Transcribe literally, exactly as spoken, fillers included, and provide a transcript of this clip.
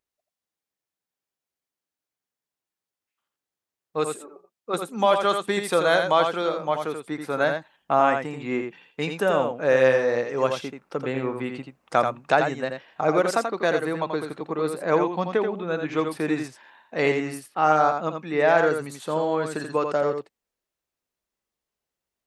Os, os, mostra os pixels, né? Mostra, mostra os pixels, né? Ah, entendi. Então, é, eu achei também, eu vi que tá, tá ali, né? Agora, sabe o que eu quero ver? Uma coisa que eu tô curioso é o conteúdo, né, do jogo, se eles, eles ah, ampliaram as missões, se eles botaram